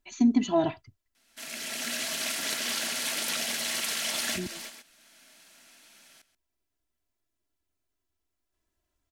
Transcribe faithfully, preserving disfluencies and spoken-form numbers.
تحس ان انت مش على راحتك. مم.